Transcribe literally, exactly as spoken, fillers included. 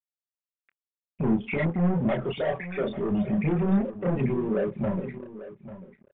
To strengthen Microsoft trustworthy computing and digital rights management.